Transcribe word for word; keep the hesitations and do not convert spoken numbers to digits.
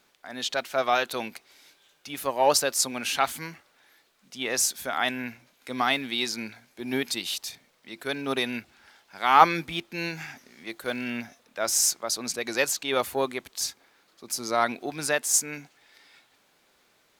eine Stadtverwaltung die Voraussetzungen schaffen, die es für ein Gemeinwesen benötigt. Wir können nur den Rahmen bieten, wir können das, was uns der Gesetzgeber vorgibt, sozusagen umsetzen.